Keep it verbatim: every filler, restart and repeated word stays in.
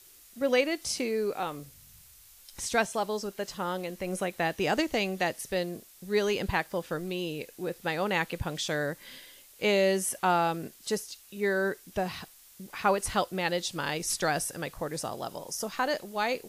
related to um, stress levels with the tongue and things like that, the other thing that's been really impactful for me with my own acupuncture is um, just your the how it's helped manage my stress and my cortisol levels. So how do why